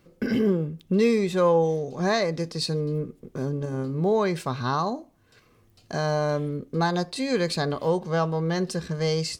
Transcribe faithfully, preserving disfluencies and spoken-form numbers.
nu zo, hè, dit is een, een, een mooi verhaal. Um, maar natuurlijk zijn er ook wel momenten geweest